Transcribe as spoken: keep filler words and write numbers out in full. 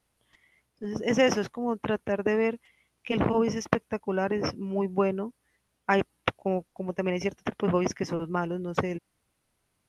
Entonces es eso, es como tratar de ver que el hobby es espectacular, es muy bueno. Hay como, como también hay ciertos tipos de hobbies que son malos, no sé,